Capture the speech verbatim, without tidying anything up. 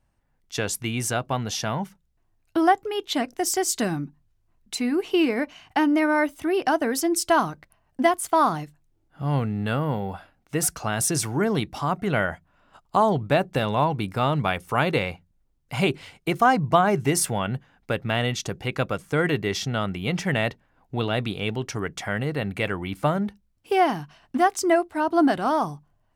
Just these up on the shelf? Let me check the system. Two here, and there are three others in stock. That's five. Oh no, this class is really popular. I'll bet they'll all be gone by Friday. Hey, if I buy this one, but manage to pick up a third edition on the internet, will I be able to return it and get a refund? Yeah, that's no problem at all.